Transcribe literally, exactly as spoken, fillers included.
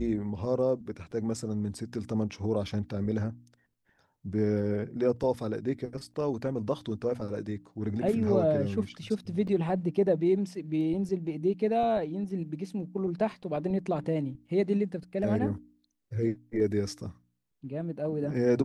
مهارة بتحتاج مثلا من ست لثمان شهور عشان تعملها. ب... اللي هي تقف على ايديك يا اسطى وتعمل ضغط وانت واقف على ايديك ورجليك في الهواء ايوه، كده، مش شفت شفت فيديو لحد كده بيمسك بينزل بايديه كده، ينزل بجسمه كله لتحت وبعدين يطلع تاني. هي دي اللي انت بتتكلم عنها؟ ايوه، هي هي دي يا اسطى. جامد قوي ده. هي